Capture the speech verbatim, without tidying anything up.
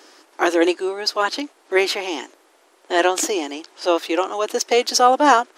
Are there any gurus watching? Raise your hand. I don't see any, so if you don't know what this page is all about,